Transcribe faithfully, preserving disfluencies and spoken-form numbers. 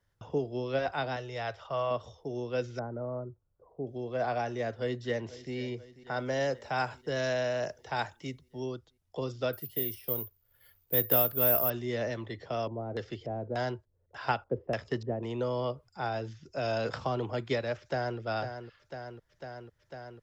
حقوق اقلیت‌ها، حقوق زنان، حقوق اقلیت‌های جنسی همه تحت تهدید بود. قضاتی که ایشون به دادگاه عالی امریکا معرفی کردن حق سخت جنین رو از خانم‌ها گرفتن و